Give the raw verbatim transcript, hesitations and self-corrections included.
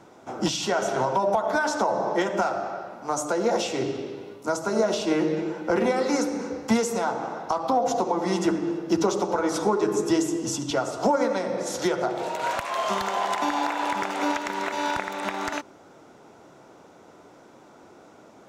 и счастлива. Но пока что это настоящий, настоящий реализм, песня о том, что мы видим и то, что происходит здесь и сейчас. Воины света.